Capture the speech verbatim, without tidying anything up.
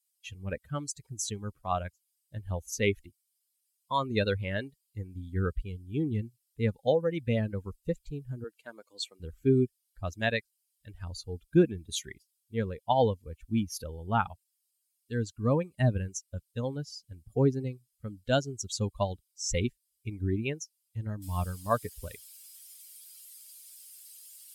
when it comes to consumer products and health safety. On the other hand, in the European Union, they have already banned over fifteen hundred chemicals from their food, cosmetics, and household good industries, nearly all of which we still allow. There is growing evidence of illness and poisoning from dozens of so-called safe ingredients in our modern marketplace.